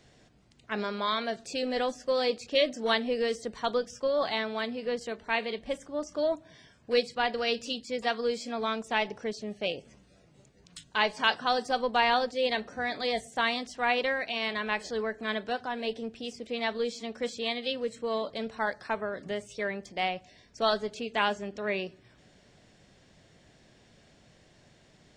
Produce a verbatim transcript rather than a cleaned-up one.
I'm a mom of two middle school age kids, one who goes to public school and one who goes to a private Episcopal school, which, by the way, teaches evolution alongside the Christian faith. I've taught college-level biology, and I'm currently a science writer, and I'm actually working on a book on making peace between evolution and Christianity, which will in part cover this hearing today, as well as a two thousand three